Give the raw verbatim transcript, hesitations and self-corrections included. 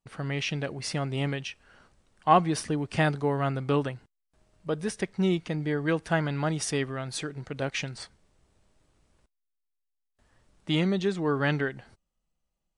information that we see on the image. Obviously, we can't go around the building, but this technique can be a real time and money saver on certain productions. The images were rendered.